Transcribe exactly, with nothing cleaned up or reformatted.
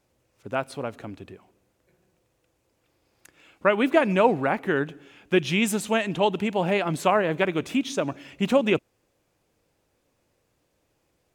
for that's what I've come to do. Right? We've got no record that Jesus went and told the people, hey, I'm sorry, I've got to go teach somewhere. He told the